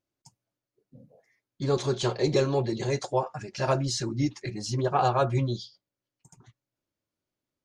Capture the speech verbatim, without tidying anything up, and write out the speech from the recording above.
Il entretient également des liens étroits avec l'Arabie saoudite et les Émirats arabes unis.